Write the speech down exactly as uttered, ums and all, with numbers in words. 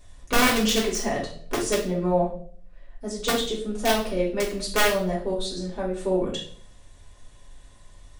Galanim shook his head, but said no more, as a gesture from Thalcave made them spur on their horses and hurry forward.